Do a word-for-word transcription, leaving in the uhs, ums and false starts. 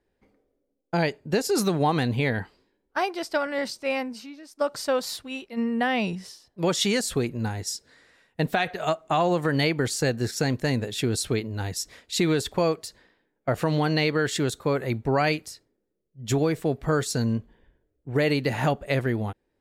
All right, this is the woman here. I just don't understand. She just looks so sweet and nice. Well, she is sweet and nice. In fact, uh, all of her neighbors said the same thing, that she was sweet and nice. She was, quote, or from one neighbor, she was, quote, a bright, joyful person ready to help everyone.